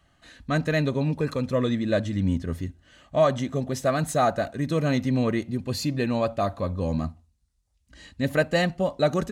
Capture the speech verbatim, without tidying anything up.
mantenendo comunque il controllo di villaggi limitrofi. Oggi, con questa avanzata, ritornano i timori di un possibile nuovo attacco a Goma. Nel frattempo, la Corte